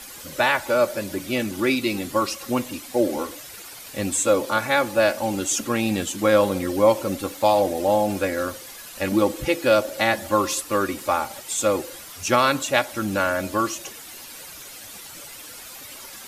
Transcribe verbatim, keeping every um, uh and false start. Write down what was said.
back up and begin reading in verse twenty-four. And so I have that on the screen as well, and you're welcome to follow along there. And we'll pick up at verse thirty-five. So John chapter nine, verse